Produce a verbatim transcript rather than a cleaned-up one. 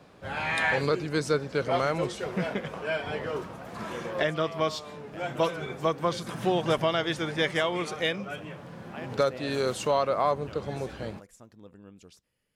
Omdat hij wist dat hij tegen mij moest. En dat was, wat, wat was het gevolg daarvan? Hij wist dat hij tegen jou was en? Dat hij een zware avond tegemoet ging.